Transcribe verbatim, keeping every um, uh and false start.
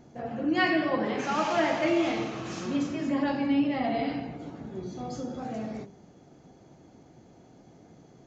दुनिया के लोग हैं, सौ तो रहते ही हैं, बीस तीस घर अभी नहीं रह रहे हैं, सौ से ऊपर रह रहे हैं।